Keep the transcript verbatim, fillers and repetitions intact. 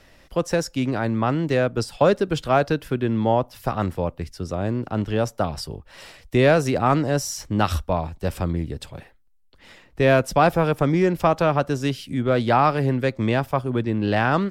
Prozess gegen einen Mann, der bis heute bestreitet, für den Mord verantwortlich zu sein, Andreas Darsow. Der, Sie ahnen es, Nachbar der Familie Toll. Der zweifache Familienvater hatte sich über Jahre hinweg mehrfach über den Lärm